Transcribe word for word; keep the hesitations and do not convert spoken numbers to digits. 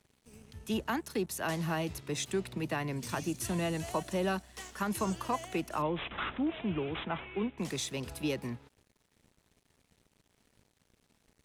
Die Antriebseinheit, bestückt mit einem traditionellen Propeller, kann vom Cockpit aus stufenlos nach unten geschwenkt werden.